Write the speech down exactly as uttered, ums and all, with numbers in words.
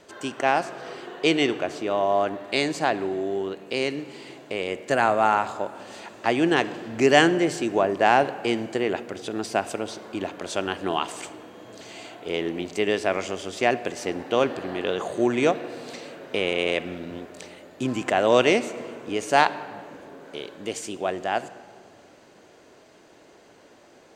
En educación, en salud, en eh, trabajo. Hay una gran desigualdad entre las personas afros y las personas no afro. El Ministerio de Desarrollo Social presentó el primero de julio eh, indicadores y esa eh, desigualdad